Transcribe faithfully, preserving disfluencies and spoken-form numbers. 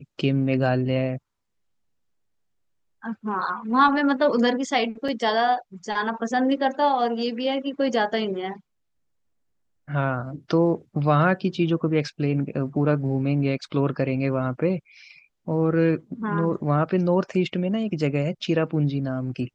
सिक्किम मेघालय। हाँ, वहां पे मतलब उधर की साइड कोई ज्यादा जाना पसंद नहीं करता, और ये भी है कि कोई जाता ही नहीं है। हाँ, तो वहाँ की चीजों को भी एक्सप्लेन पूरा घूमेंगे, एक्सप्लोर करेंगे वहाँ पे। और नो, हाँ। वहाँ पे नॉर्थ ईस्ट में ना एक जगह है चिरापुंजी नाम की।